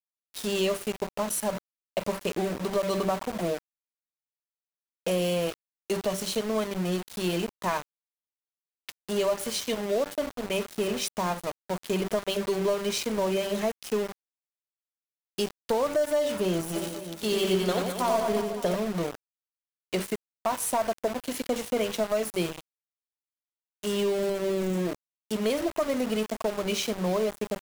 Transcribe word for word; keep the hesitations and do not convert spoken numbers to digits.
que eu fico passada. É porque o dublador do Bakugou, é, eu tô assistindo um anime que ele tá. E eu assisti um outro anime que ele estava, porque ele também dubla o Nishinoya em Haikyuu. E todas as vezes que ele não fala gritando, eu fico passada como que fica diferente a voz dele. E o... E mesmo quando ele grita como Nishinoya, fica